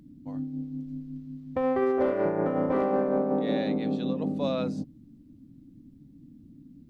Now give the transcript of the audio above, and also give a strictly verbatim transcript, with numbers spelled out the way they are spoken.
Yeah, it gives you a little fuzz.